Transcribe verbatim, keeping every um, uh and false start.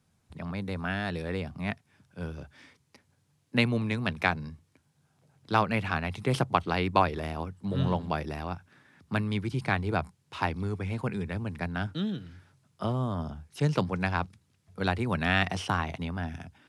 ยังไม่ได้มาหรืออะไรอย่างเงี้ยเออในมุมนึงเหมือนกันเราในฐานะที่ได้สปอตไลท์บ่อยแล้วมงลงบ่อยแล้วอะมันมีวิธีการที่แบบผายมือไปให้คนอื่นได้เหมือนกันนะเออเช่นสมมตินะครับเวลาที่หัวหน้าแอสไซน์อันนี้มา